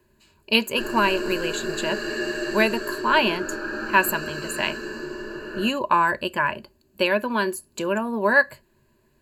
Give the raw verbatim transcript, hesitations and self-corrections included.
It's a client relationship where the client has something to say. You are a guide. They are the ones doing all the work.